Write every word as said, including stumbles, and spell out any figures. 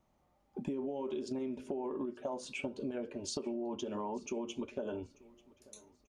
The award is named for recalcitrant American Civil War general George McClellan.